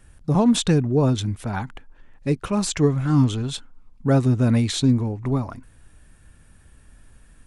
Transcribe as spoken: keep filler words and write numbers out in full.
The homestead was, in fact, a cluster of houses rather than a single dwelling.